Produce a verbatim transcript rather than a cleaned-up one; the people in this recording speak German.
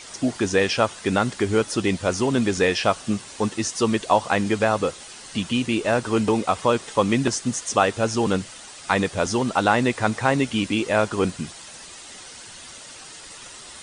Buchgesellschaft genannt, gehört zu den Personengesellschaften und ist somit auch ein Gewerbe. Die G b R-Gründung erfolgt von mindestens zwei Personen. Eine Person alleine kann keine G b R gründen.